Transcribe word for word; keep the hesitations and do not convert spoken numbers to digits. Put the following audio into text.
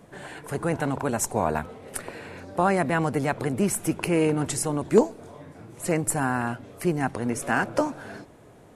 frequentano quella scuola. Poi abbiamo degli apprendisti che non ci sono più, senza fine apprendistato.